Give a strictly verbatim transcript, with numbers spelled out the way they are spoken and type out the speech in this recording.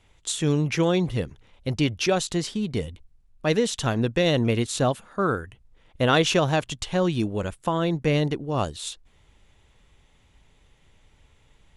soon joined him and did just as he did. By this time the band made itself heard, and I shall have to tell you what a fine band it was.